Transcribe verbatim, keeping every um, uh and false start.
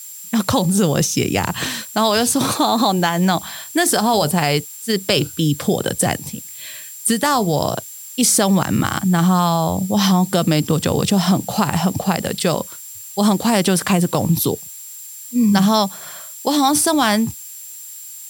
要控制我血压，然后我就说好好难哦。那时候我才是被逼迫的暂停，直到我一生完嘛，然后我好像隔没多久，我就很快很快的就我很快的就是开始工作，嗯，然后我好像生完